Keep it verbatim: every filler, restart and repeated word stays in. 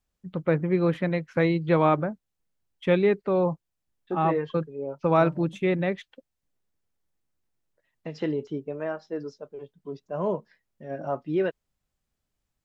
तो Pacific ocean एक सही जवाब है। चलिए तो आप शुक्रिया शुक्रिया। सवाल हाँ हाँ। पूछिए नेक्स्ट। चलिए ठीक है, मैं आपसे दूसरा प्रश्न पूछता हूँ। अ, आप ये